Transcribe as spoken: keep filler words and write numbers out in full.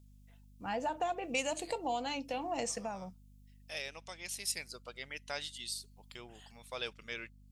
Mas até a bebida fica bom, né? Então é esse valor. É, eu não paguei seiscentos, eu paguei metade disso, porque eu, como eu falei, o primeiro